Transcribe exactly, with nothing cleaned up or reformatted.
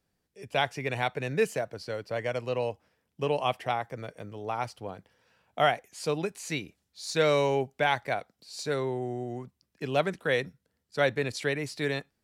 it's actually going to happen in this episode. So I got a little little off track in the in the last one. All right, so let's see. So back up. So eleventh grade. So I'd been a straight A student